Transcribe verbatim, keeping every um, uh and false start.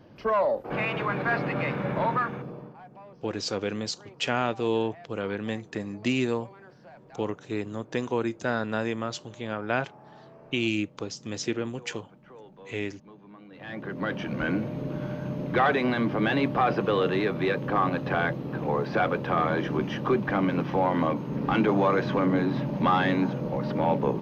por eso haberme escuchado, por haberme entendido, porque no tengo ahorita a nadie más con quien hablar y pues me sirve mucho el guarding them from any possibility of Viet Cong attack or sabotage which could come in the form of underwater swimmers, mines, or small boats.